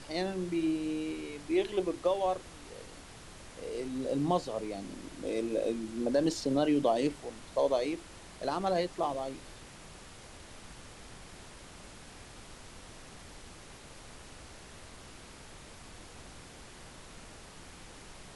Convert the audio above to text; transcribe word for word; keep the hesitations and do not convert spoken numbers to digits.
احيانا بي بيغلب الجوهر ال- المظهر يعني. ال- ال- ما دام السيناريو ضعيف والمحتوى ضعيف، العمل هيطلع ضعيف.